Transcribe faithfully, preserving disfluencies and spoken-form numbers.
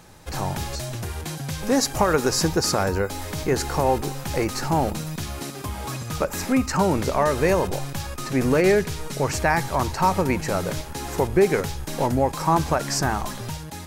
tones. This part of the synthesizer is called a tone, but three tones are available to be layered or stacked on top of each other for bigger or more complex sound.